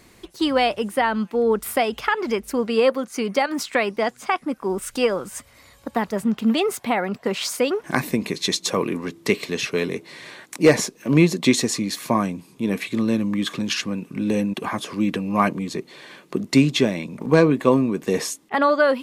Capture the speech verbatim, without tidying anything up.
Q A exam boards say candidates will be able to demonstrate their technical skills. But that doesn't convince parent Kush Singh. I think it's just totally ridiculous, really. Yes, music G C S E is fine. You know, if you can learn a musical instrument, learn how to read and write music. But DJing, where are we going with this? And although